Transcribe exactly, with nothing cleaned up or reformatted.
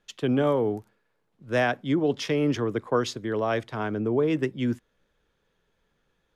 to know that you will change over the course of your lifetime, and the way that you